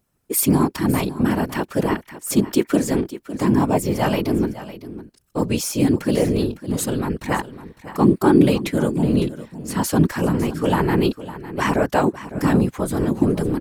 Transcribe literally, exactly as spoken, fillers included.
सिङाव थानाय माराठाफोरा सिद्दिफोरजों दाङाबाजि जालायदोंमोन। अबिसियन फोलेरनि मुसलमानफ्रा कंकण लैथो रुगुंनि सासन खालामनायखौ लानानै भारतआव गामि फज'नो हमदोंमोन।